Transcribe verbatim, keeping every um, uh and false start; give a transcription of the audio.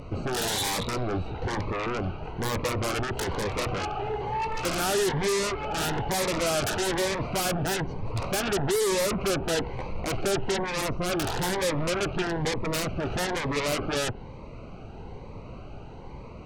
You see all happened was okay, and now it's like a for a second. So now you're here on the part of the survey, five months. Kind of a good outfit, but I started thinking last night was kind of mimicking what the Masters Home would be like there.